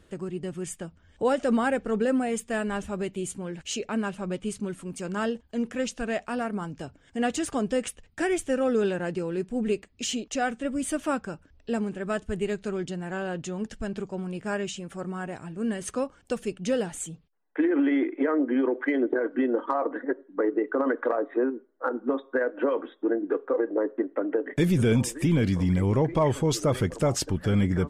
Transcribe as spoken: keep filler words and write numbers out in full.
categorii de vârstă. O altă mare problemă este analfabetismul și analfabetismul funcțional în creștere alarmantă. În acest context, care este rolul radioului public și ce ar trebui să facă? L-am întrebat pe directorul general adjunct pentru comunicare și informare al UNESCO, Tofik Gelasi. Clearly, young Europeans have been hard hit by the economic crisis and lost their jobs during the COVID nineteen pandemic. Evident, tinerii din Europa au fost afectați puternic de